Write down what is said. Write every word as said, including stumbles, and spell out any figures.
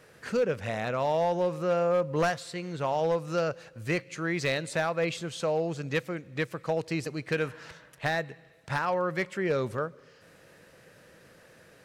could have had all of the blessings, all of the victories and salvation of souls and different difficulties that we could have had power or victory over.